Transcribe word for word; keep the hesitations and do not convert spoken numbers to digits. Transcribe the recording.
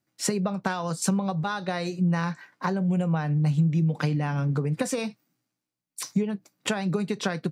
sa ibang tao sa mga bagay na alam mo naman na hindi mo kailangan gawin. Kasi you're not trying, going to try to